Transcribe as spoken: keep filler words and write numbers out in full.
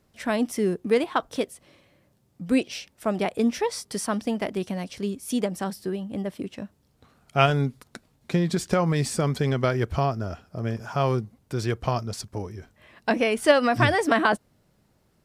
trying to really help kids bridge from their interest to something that they can actually see themselves doing in the future. And can you just tell me something about your partner? I mean, how does your partner support you? Okay, so my partner is my husband.